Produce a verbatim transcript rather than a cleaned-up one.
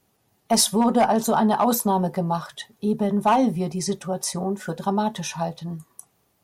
Es wurde also eine Ausnahme gemacht, eben weil wir die Situation für dramatisch halten.